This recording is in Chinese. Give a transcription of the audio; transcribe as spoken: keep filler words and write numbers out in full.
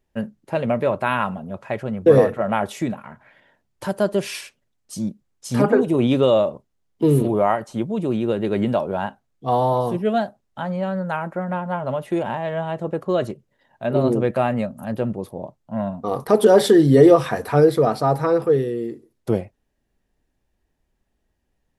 嗯，它里面比较大嘛，你要开车你不知道这对，儿那儿去哪儿，它它这是几几它这步就一个服务嗯员儿几步就一个这个引导员，随哦时问啊，你要是哪儿这儿那儿那儿怎么去？哎，人还特别客气，哎，弄得特别嗯干净，哎，真不错。嗯，啊，它主要是也有海滩是吧？沙滩会对